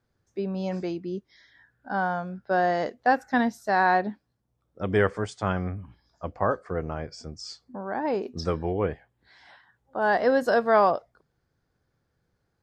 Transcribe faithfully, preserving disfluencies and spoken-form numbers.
be me and baby. Um, but that's kind of sad. That'll be our first time apart for a night since right. the boy. But it was overall